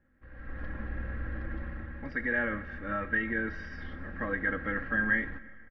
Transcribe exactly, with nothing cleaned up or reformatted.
Once I get out of uh, Vegas, I'll probably get a better frame rate.